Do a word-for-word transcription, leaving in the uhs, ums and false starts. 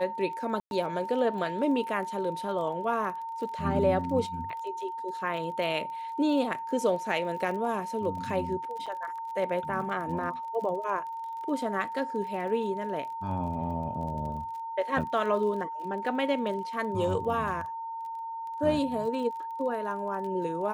กฤษเข้ามาเกี่ยวมันก็เลยเหมือนไม่มีการเฉลิมฉลองว่าสุดท้ายแล้วผู้ชนะจริงๆคือใครแต่นี่อ่ะคือสงสัยเหมือนกันว่าสรุปใครคือผู้ชนะแต่ไปตามมาอ่านมาเขาก็บอกว่าผู้ชนะก็คือแฮร์รี่นั่นแหละอ๋ออ๋อแต่ถ้าตอนเราดูหนังมันก็ไม่ได้เมนชั่นเยอะว่าเฮ้ยแฮร์รี่ถ้วยรางวัลหรือว่า